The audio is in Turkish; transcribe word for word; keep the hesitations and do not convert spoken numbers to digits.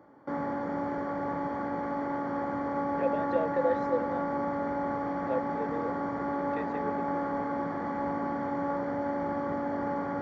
Yabancı arkadaşlarına kartları Türkçe'ye çevirdim.